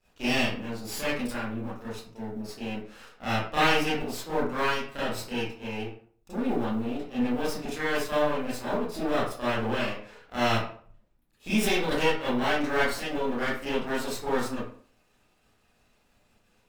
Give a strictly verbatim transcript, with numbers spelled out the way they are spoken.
Again, that was the second time he went first and third in this game. Uh, Bayes able to score. Bryant Cubs take a three to one lead, and then Wilson Contreras following this all with two outs, by the way. Uh, he's able to hit a line drive single in the right field. Rizzo scores in the